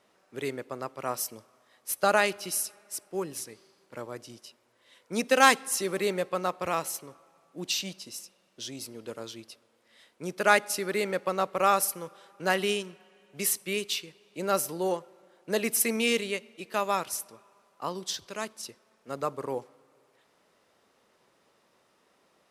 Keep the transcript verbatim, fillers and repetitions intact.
время понапрасну. Старайтесь с пользой проводить. Не тратьте время понапрасну, учитесь жизнью дорожить. Не тратьте время понапрасну на лень, беспечие и на зло, на лицемерие и коварство, а лучше тратьте на добро.